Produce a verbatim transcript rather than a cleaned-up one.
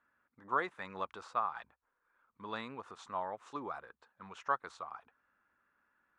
The gray thing leapt aside. Maling, with a snarl, flew at it and was struck aside.